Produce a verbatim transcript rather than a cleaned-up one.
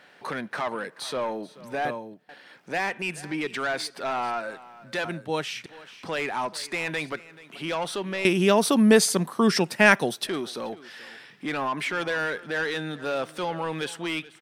couldn't cover it. So that that needs to be addressed. Uh, Devin Bush played outstanding, but he also made he also missed some crucial tackles too. So, you know, I'm sure they're they're in the film room this week